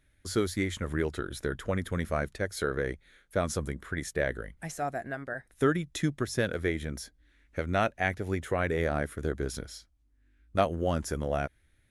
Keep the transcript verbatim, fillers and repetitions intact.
Association of Realtors, their twenty twenty-five tech survey found something pretty staggering. I saw that number. thirty-two percent of agents have not actively tried A I for their business. Not once in the last